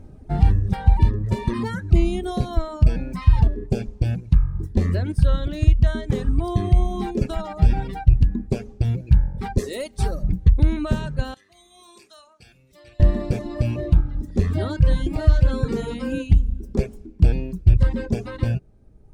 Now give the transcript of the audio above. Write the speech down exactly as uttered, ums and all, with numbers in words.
Cammino tan solita en el mundo, hecho un vagabundo. No tengo dónde ir.